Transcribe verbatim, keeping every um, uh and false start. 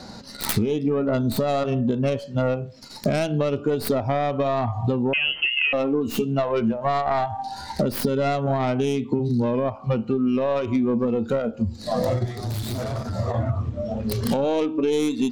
Radio Al-Ansar International, and Markaz Sahaba, the voice of Ahlul Sunnah wal Jama'ah. Assalamu alaikum wa rahmatullahi wa barakatuh. All praise